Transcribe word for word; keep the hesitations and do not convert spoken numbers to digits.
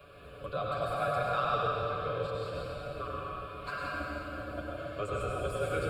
Und am Karfreitagabend haben wir euch nicht. Was ist das?